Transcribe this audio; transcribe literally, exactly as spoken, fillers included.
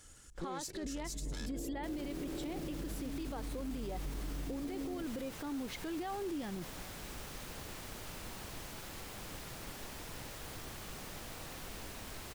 खास करियै जिसलै मेरे पिच्छें इक सिटी बस होंदी ऐ, उं'दे कोल ब्रेकां मुश्कल गै होंदियां न।